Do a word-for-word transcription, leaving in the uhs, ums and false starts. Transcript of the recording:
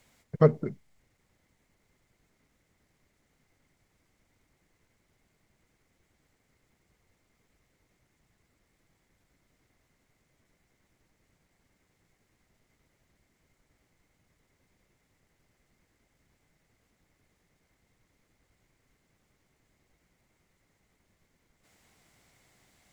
Aparte,